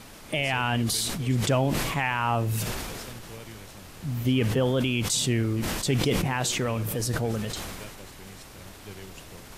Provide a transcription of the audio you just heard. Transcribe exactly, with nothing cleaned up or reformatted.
and you don't have the ability to to get past your own physical limit.